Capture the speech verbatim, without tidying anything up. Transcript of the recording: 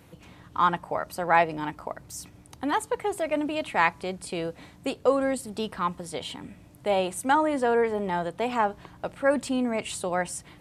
on a corpse, arriving on a corpse. And that's because they're going to be attracted to the odors of decomposition. They smell these odors and know that they have a protein-rich source